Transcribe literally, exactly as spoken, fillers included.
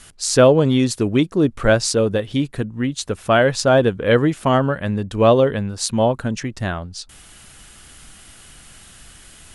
Selwyn used the weekly press so that he could reach the fireside of every farmer and the dweller in the small country towns.